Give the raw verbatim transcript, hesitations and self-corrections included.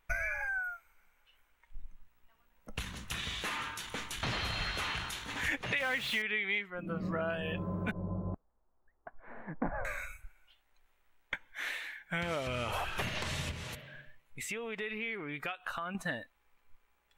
They are shooting me from the front. Oh. You see what we did here? We got content.